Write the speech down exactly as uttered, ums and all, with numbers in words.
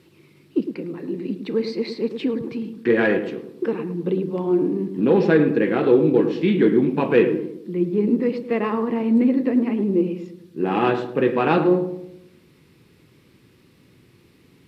¿Y qué mal bicho es ese Chuti? ¿Qué ha hecho? Gran bribón. Nos ha entregado un bolsillo y un papel. Leyendo estará ahora en él doña Inés. ¿La has preparado?